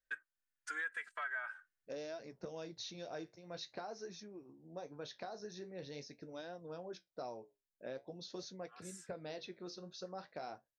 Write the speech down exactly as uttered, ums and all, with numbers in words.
Tu ia ter que pagar. É, então aí tinha, aí tem umas casas de, uma, umas casas de emergência, que não é, não é um hospital. É como se fosse uma Nossa. clínica médica que você não precisa marcar.